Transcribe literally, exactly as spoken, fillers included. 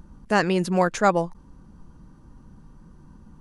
That means more trouble.